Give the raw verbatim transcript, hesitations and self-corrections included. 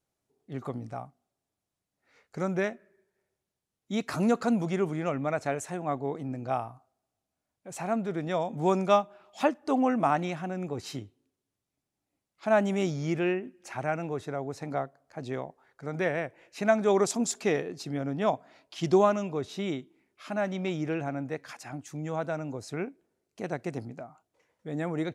겁니다. 그런데 이 강력한 무기를 우리는 얼마나 잘 사용하고 있는가? 사람들은요, 무언가 활동을 많이 하는 것이 하나님의 일을 잘하는 것이라고 생각하죠. 그런데 신앙적으로 성숙해지면은요, 기도하는 것이 하나님의 일을 하는데 가장 중요하다는 것을 깨닫게 됩니다. 왜냐하면 우리가